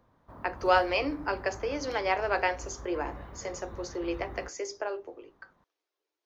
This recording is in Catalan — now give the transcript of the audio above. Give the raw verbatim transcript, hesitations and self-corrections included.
Actualment, el castell és una llar de vacances privada, sense possibilitat d'accés per al públic.